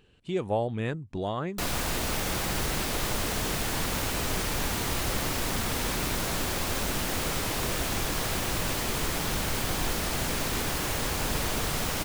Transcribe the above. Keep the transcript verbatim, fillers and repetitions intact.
He of all men blind?